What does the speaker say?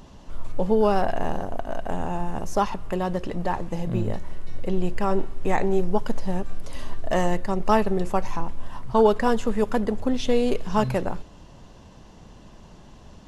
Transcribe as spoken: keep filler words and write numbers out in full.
وهو صاحب قلادة الإبداع الذهبية اللي كان يعني وقتها كان طاير من الفرحة. هو كان شوف يقدم كل شيء هكذا.